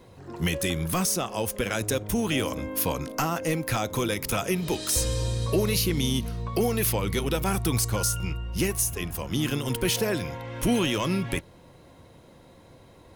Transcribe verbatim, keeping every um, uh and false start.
Mit dem Wasseraufbereiter Purion von A M K Collectra in Buchs. Ohne Chemie, ohne Folge- oder Wartungskosten. Jetzt informieren und bestellen. Purion